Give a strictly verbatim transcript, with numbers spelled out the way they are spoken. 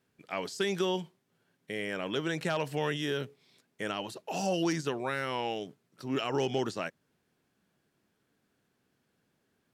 I was single, and I'm living in California, and I was always around, I rode motorcycles.